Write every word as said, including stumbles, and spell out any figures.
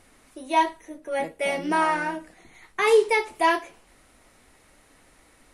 як квете мак. Ай так так.